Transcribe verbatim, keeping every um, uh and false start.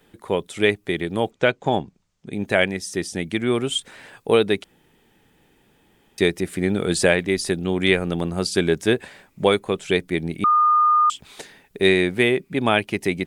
kod rehberi nokta com internet sitesine giriyoruz. Oradaki inisiyatifinin özelliği ise Nuriye Hanım'ın hazırladığı boykot rehberini e, ve bir markete git.